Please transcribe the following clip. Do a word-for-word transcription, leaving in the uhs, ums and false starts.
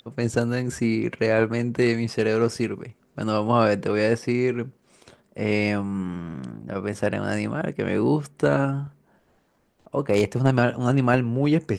Estoy pensando en si realmente mi cerebro sirve. Bueno, vamos a ver, te voy a decir, em, voy a pensar en un animal que me gusta. Ok, este es un animal, un animal muy específico.